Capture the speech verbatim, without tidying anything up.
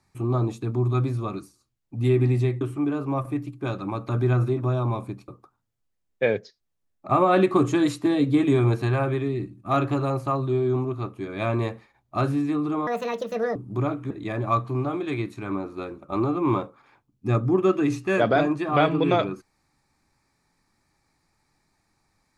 Lan işte burada biz varız diyebilecek diyorsun, biraz mafyatik bir adam. Hatta biraz değil, bayağı mafyatik. Evet. Ama Ali Koç'a işte geliyor mesela biri arkadan sallıyor, yumruk atıyor. Yani Aziz Yıldırım mesela kimse bunu bırak, yani aklından bile geçiremezdi hani. Anladın mı? Ya burada da Ya işte ben bence ben ayrılıyor buna biraz.